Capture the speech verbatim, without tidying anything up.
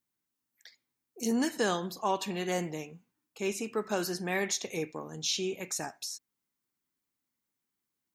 In the film's alternate ending, Casey proposes marriage to April and she accepts.